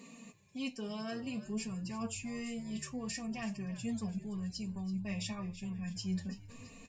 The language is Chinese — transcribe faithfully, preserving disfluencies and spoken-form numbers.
伊德利卜省郊区一处圣战者军总部的进攻被沙俄军团击退。